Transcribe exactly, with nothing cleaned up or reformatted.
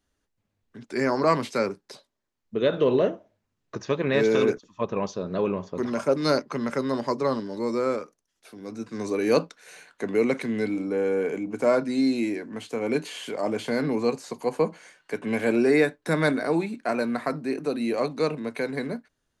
انت ايه عمرها ما اشتغلت؟ بجد والله. كنت فاكر ان هي اه، اشتغلت في فتره مثلا اول ما كنا اتفتح. خدنا كنا خدنا محاضرة عن الموضوع ده في مادة النظريات. كان بيقول لك ان ال- البتاعة دي ما اشتغلتش علشان وزارة الثقافة كانت مغلية التمن قوي على ان حد يقدر يأجر مكان هنا.